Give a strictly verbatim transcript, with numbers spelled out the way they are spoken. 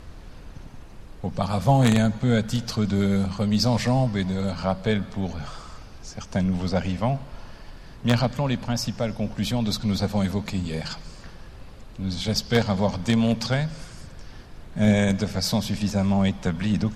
auparavant, et un peu à titre de remise en jambe et de rappel pour certains nouveaux arrivants, bien rappelons les principales conclusions de ce que nous avons évoqué hier. J'espère avoir démontré euh, de façon suffisamment établie et